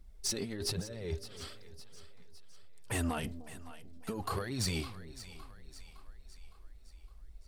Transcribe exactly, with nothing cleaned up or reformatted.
sit here today and like go crazy